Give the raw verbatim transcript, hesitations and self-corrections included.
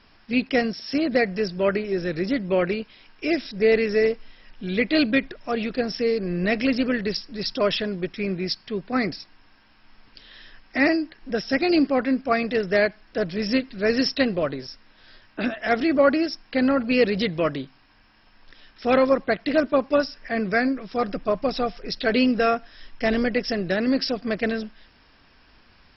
we can say that this body is a rigid body if there is a little bit, or you can say negligible dis distortion between these two points. And the second important point is that the rigid resistant bodies. Every body cannot be a rigid body. For our practical purpose and when for the purpose of studying the kinematics and dynamics of mechanism,